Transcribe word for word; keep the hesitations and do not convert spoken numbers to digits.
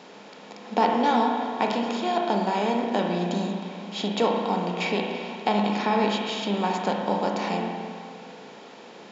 But now I can hear a lion already, she joked on the trade, and the courage she mustered over time.